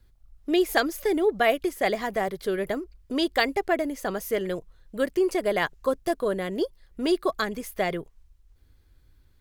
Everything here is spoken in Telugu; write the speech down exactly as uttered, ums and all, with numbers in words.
మీ సంస్థను బయటి సలహాదారు చూడటం మీ కంటపడని సమస్యలను గుర్తించగల కొత్త కోణాన్ని మీకు అందిస్తారు.